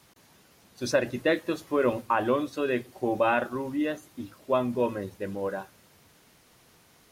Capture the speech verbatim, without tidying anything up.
Sus arquitectos fueron Alonso de Covarrubias y Juan Gómez de Mora.